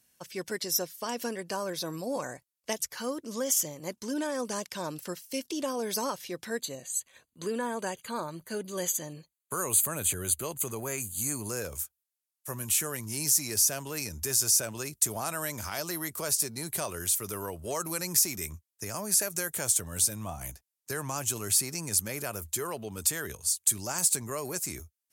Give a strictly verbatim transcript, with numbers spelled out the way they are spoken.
Off your purchase of five hundred dollars or more. That's code LISTEN at Blue Nile dot com for fifty dollars off your purchase. Blue Nile dot com, code LISTEN. Burrow's furniture is built for the way you live. From ensuring easy assembly and disassembly to honoring highly requested new colors for their award-winning seating, they always have their customers in mind. Their modular seating is made out of durable materials to last and grow with you.